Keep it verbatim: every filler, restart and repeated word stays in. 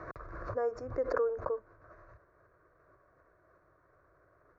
найди петруньку